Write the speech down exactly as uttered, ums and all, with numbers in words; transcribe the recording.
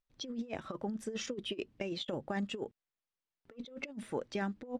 就业和工资数据备受关注。维州政府将拨